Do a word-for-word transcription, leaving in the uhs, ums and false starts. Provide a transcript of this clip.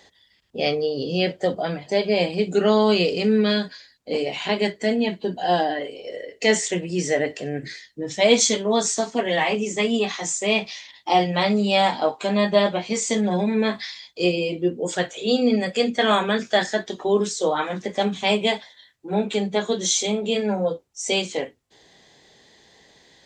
يعني هي بتبقى محتاجة يا هجرة يا إما آه، حاجة تانية بتبقى آه، كسر فيزا، لكن ما فيهاش اللي هو السفر العادي زي حساه ألمانيا أو كندا. بحس إن هم آه، بيبقوا فاتحين إنك أنت لو عملت أخدت كورس وعملت كام حاجة ممكن تاخد الشنجن وتسافر.